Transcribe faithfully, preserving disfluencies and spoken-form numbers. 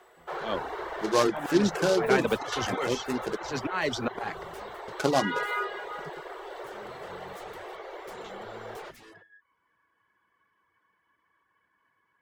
Oh. The road through curved kind of a this is worse. This is knives in the back. Columbus.